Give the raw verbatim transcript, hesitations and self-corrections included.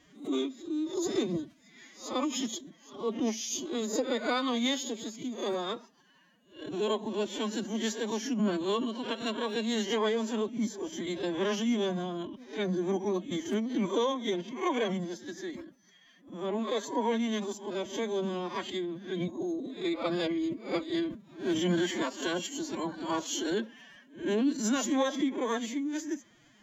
Otóż C P K no jeszcze przez kilka lat, do roku dwa tysiące dwudziestego siódmego, no to tak naprawdę nie jest działające lotnisko, czyli te wrażliwe na trendy w ruchu lotniczym, tylko wielki program inwestycyjny. W warunkach spowolnienia gospodarczego na hasie w wyniku tej pandemii pewnie będziemy doświadczać przez rok, dwa, trzy, znacznie łatwiej prowadzić inwestycje.